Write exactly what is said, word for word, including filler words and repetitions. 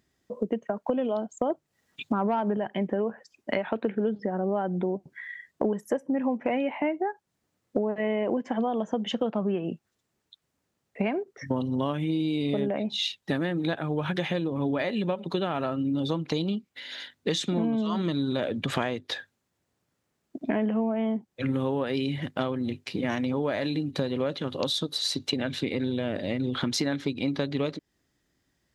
وتدفع كل الأقساط مع بعض، لا انت روح حط الفلوس دي على بعض و... واستثمرهم في اي حاجة و... وادفع بقى الأقساط بشكل طبيعي. فهمت والله ولا ايه؟ تمام. لا هو حاجة حلوة. هو قال لي برضه كده على نظام تاني اسمه مم. نظام الدفعات. اللي هو ايه اللي هو ايه اقول لك، يعني هو قال لي انت دلوقتي هتقسط الستين الف ال الخمسين الف جنيه. انت دلوقتي